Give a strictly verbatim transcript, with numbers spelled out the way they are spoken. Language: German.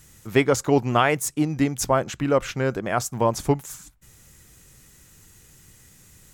Vegas Golden Knights in dem zweiten Spielabschnitt. Im ersten waren es fünf